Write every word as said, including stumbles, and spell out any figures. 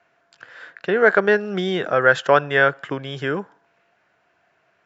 Can you recommend me a restaurant near Clunny Hill?